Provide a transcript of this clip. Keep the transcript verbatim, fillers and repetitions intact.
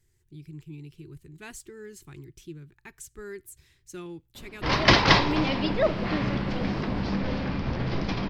You can communicate with investors, find your team of experts. So check out the